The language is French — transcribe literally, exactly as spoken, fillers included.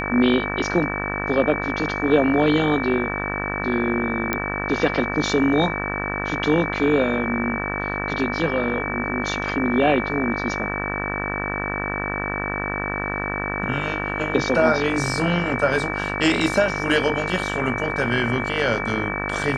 Mais est-ce qu'on pourrait pas plutôt trouver un moyen de, de, de faire qu'elle consomme moins plutôt que, euh, que de dire euh, on, on supprime l'I A et tout, on l'utilise pas? Mmh, t'as raison, t'as raison. Et, et ça, je voulais rebondir sur le point que tu avais évoqué euh, de prévenir.